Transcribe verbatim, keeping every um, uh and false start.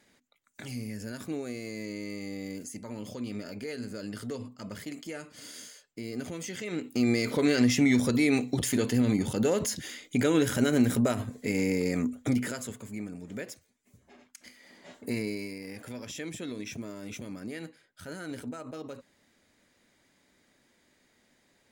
אז אנחנו סיפרנו על חוני המעגל ועל נכדו אבא חילקיה. אנחנו ממשיכים עם כל מיני אנשים מיוחדים ותפילותיהם המיוחדות. הגענו לחנן הנחבא לקראת סוף כ"ג עמוד ב'. כבר השם שלו נשמע, נשמע מעניין. חנן הנחבא בר בת